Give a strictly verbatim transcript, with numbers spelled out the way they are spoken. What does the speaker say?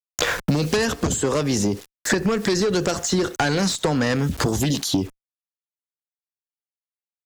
Mon père peut se raviser. Faites-moi le plaisir de partir à l'instant même pour Villequier.